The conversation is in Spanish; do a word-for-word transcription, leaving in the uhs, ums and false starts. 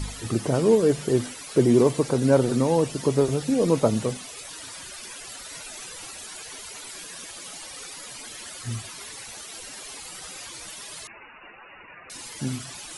complicado? ¿Es, es peligroso caminar de noche, cosas así, o no tanto? Mm.